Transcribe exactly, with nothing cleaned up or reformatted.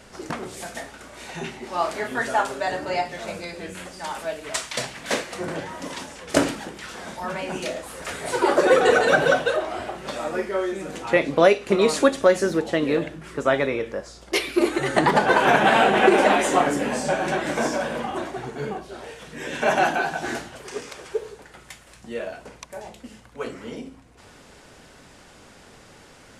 Okay. Well, you're first alphabetically after Shingu, who's not ready yet. Or maybe is. Ch Blake, can you switch places with Chingu? Because I gotta get this. Yeah. Go ahead. Wait, me?